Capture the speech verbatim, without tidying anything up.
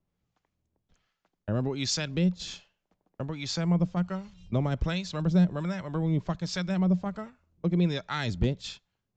I remember what you said, bitch. Remember what you said, motherfucker? Know my place? Remember that? Remember that? Remember when you fucking said that, motherfucker? Look at me in the eyes, bitch.